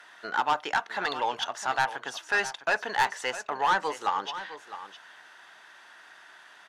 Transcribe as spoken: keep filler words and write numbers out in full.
about the upcoming launch of South Africa's first open-access arrivals lounge.